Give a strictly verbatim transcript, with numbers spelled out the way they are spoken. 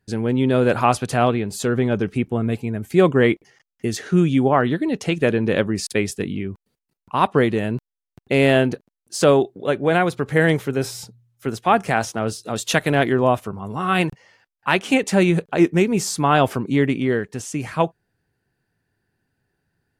And when you know that hospitality and serving other people and making them feel great is who you are, you're going to take that into every space that you operate in. And so like when I was preparing for this for this podcast and I was I was checking out your law firm online, I can't tell you, it made me smile from ear to ear to see how